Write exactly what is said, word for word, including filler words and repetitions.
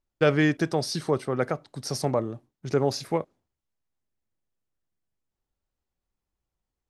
Je l'avais peut-être en six fois, tu vois. La carte coûte cinq cents balles, là. Je l'avais en six fois.